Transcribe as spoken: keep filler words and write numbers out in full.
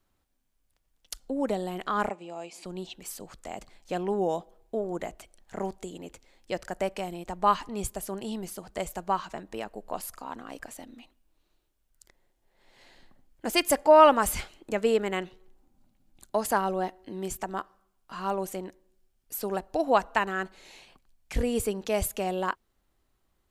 uudelleen arvioi sun ihmissuhteet ja luo uudet rutiinit, jotka tekee niitä, niistä sun ihmissuhteista vahvempia kuin koskaan aikaisemmin. No sitten se kolmas ja viimeinen osa-alue, mistä mä halusin sulle puhua tänään kriisin keskellä,